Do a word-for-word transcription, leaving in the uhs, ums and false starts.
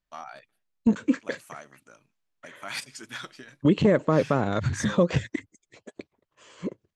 five, like five of them, like five, six of them. Yeah. We can't fight five. So, okay.